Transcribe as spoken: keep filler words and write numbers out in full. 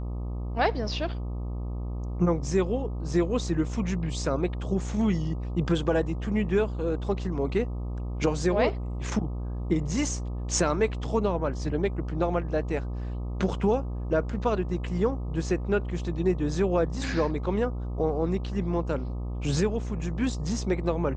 Ouais, bien sûr. Donc zéro, zéro c'est le fou du bus. C'est un mec trop fou, il, il peut se balader tout nu dehors euh, tranquillement, ok? Genre zéro, Ouais. fou. Et dix, c'est un mec trop normal. C'est le mec le plus normal de la Terre. Pour toi, la plupart de tes clients, de cette note que je t'ai donnée de zéro à dix, tu leur mets combien en, en équilibre mental? Zéro fou du bus, dix mec normal.